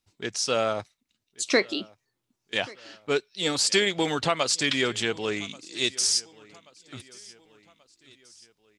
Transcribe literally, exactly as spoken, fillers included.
It's uh, it's, it's tricky. Uh, yeah, tricky. But you know, studio when we're talking about Studio Ghibli, it's